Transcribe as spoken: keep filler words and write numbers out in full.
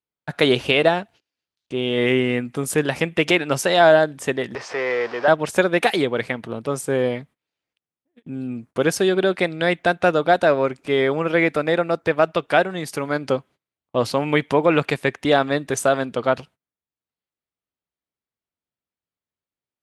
más callejera, que entonces la gente quiere, no sé, ahora se le, se le da por ser de calle, por ejemplo. Entonces, mm, por eso yo creo que no hay tanta tocata, porque un reggaetonero no te va a tocar un instrumento. O son muy pocos los que efectivamente saben tocar.